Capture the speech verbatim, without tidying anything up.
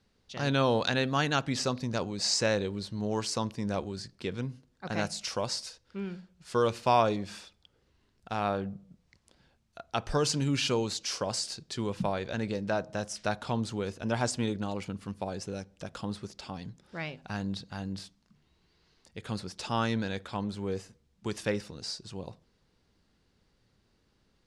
I know, and it might not be something that was said. It was more something that was given, okay. and that's trust. Mm. For a five, uh, a person who shows trust to a five, and again, that that's that comes with, and there has to be an acknowledgement from fives that that, that comes with time, right? And and it comes with time, and it comes with with faithfulness as well.